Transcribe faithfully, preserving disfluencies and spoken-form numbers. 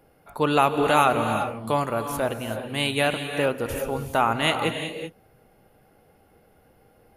Collaborarono Conrad Ferdinand Meyer, Theodor Fontane e